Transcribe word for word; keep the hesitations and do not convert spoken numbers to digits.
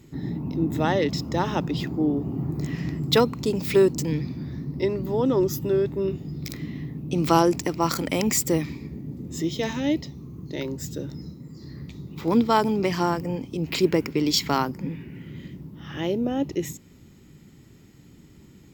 Im Wald, da hab ich Ruhe. Job ging flöten. In Wohnungsnöten. Im Wald erwachen Ängste. Sicherheit? Denkste. Wohnwagenbehagen, in Kliebeck will ich wagen. Heimat ist